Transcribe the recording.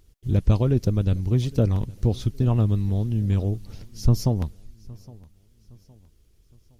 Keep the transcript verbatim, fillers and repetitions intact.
La parole est à Madame Brigitte Allain, pour soutenir l'amendement numéro cinq cent vingt.